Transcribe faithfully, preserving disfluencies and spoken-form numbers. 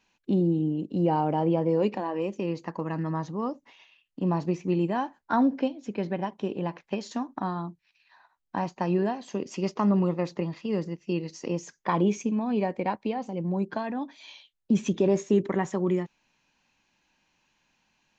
y, y ahora a día de hoy cada vez eh, está cobrando más voz y más visibilidad, aunque sí que es verdad que el acceso a, a esta ayuda su- sigue estando muy restringido, es decir, es, es carísimo ir a terapia, sale muy caro y si quieres ir por la seguridad